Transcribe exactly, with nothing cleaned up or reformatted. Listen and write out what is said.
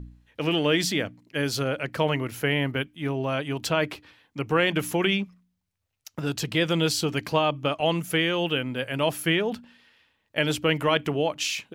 a little easier as a, a Collingwood fan, but you'll uh, you'll take the brand of footy, the togetherness of the club uh, on field and and off field, and it's been great to watch.